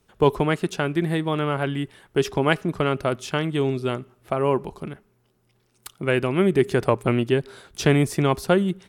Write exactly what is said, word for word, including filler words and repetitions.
با کمک چندین حیوان محلی بهش کمک میکنن تا از چنگ اون زن فرار بکنه. و ادامه میده کتاب و میگه چنین سیناپس هایی